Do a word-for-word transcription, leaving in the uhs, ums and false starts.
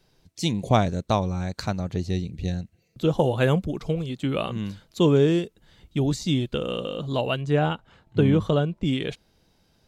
尽快的到来看到这些影片。最后我还想补充一句啊，嗯、作为游戏的老玩家，对于荷兰弟